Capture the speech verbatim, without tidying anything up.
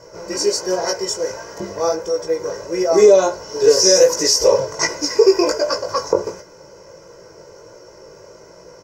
This is the artist way. One, two, three, go. We are, we are the, the safety store.